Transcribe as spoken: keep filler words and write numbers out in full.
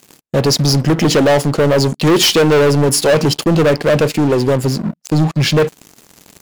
hätte es ein bisschen glücklicher laufen können. Also die Höchststände, da sind wir jetzt deutlich drunter bei Quantafuel. Also wir haben vers- versucht, einen Schnitt